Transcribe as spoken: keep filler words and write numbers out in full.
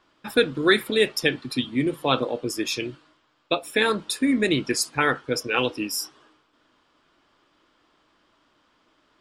Stafford briefly attempted to unify the opposition, but found too many disparate personalities.